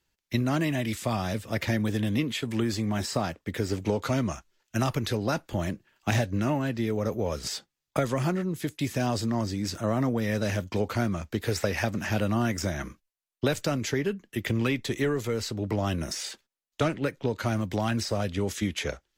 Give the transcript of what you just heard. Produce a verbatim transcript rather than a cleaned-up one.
In nineteen eighty-five, I came within an inch of losing my sight because of glaucoma, and up until that point, I had no idea what it was. Over one hundred fifty thousand Aussies are unaware they have glaucoma because they haven't had an eye exam. Left untreated, it can lead to irreversible blindness. Don't let glaucoma blindside your future.